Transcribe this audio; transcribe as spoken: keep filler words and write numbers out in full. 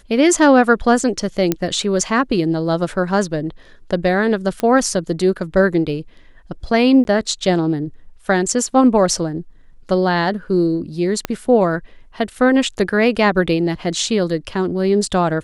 It is, however, pleasant to think that she was happy in the love of her husband, the Baron of the Forests of the Duke of Burgundy, a plain Dutch gentleman, Francis von Borselen, the lad who, years before, had furnished the grey gabardine that had shielded Count William's daughter